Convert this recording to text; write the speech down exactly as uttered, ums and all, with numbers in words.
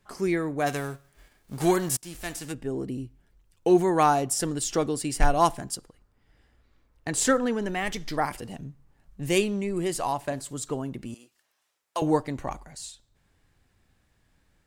clear whether Gordon's defensive ability overrides some of the struggles he's had offensively. And certainly when the Magic drafted him, they knew his offense was going to be a work in progress.